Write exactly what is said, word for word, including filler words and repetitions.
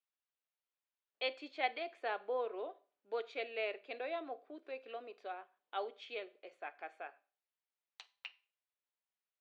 E tich adek saa aboro, boche ler kendo yamo kutho e kilomita auchiel e saa ka saa.